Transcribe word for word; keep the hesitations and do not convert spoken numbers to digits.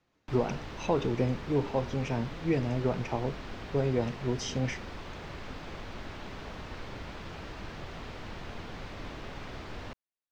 阮，号九真，又号金山，越南阮朝官员，如清史。